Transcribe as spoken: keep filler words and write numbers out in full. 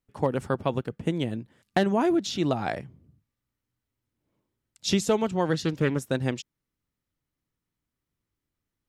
court of her public opinion. And why would she lie? She's so much more rich and famous than him.